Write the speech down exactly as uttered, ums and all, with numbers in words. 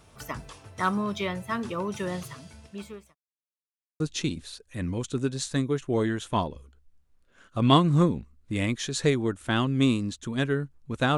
나무조연상, 여우조연상, 미술상. The chiefs and most of the distinguished warriors followed, among whom the anxious Hayward found means to enter without